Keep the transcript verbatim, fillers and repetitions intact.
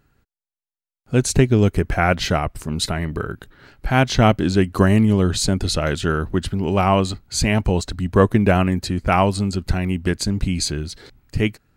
Let's take a look at PadShop from Steinberg. PadShop is a granular synthesizer which allows samples to be broken down into thousands of tiny bits and pieces. Take